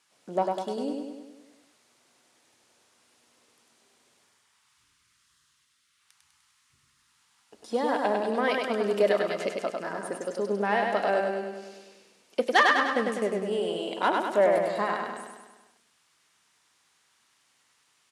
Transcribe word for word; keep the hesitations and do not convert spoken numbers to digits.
lucky, yeah, um, you might probably get it on your TikTok now since we're talking about it, but um, if that happened to me, I'd throw hands.